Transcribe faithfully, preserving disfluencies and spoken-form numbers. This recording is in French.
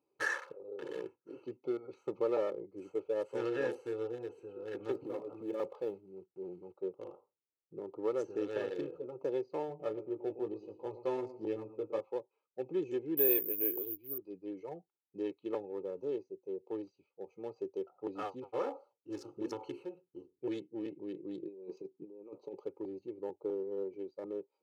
Euh, qui peut, voilà, que je peux faire C'est vrai, attention, c'est vrai, c'est vrai. quelque chose qui Maintenant, va ah, m'ennuyer après. Donc, euh, donc, euh, ah, donc voilà, c'est c'est c'est un film vrai. très intéressant avec le concours de circonstances qui est un peu parfois. En plus, j'ai vu les, les reviews des, des gens des, qui l'ont regardé et c'était positif. Franchement, c'était Ah positif. ouais? Ils ont, ils Oui, ont kiffé? oui, oui, oui, oui. euh, c'est- les notes sont très positives, donc euh, je, ça me,